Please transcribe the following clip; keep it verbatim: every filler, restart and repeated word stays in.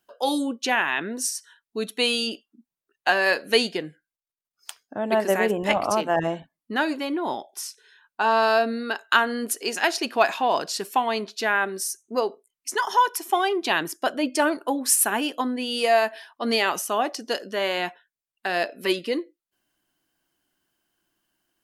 all jams would be uh, vegan. Oh no, they're really not, are they? No, they're not. Um, and it's actually quite hard to find jams. Well, it's not hard to find jams, but they don't all say on the uh, on the outside that they're uh, vegan.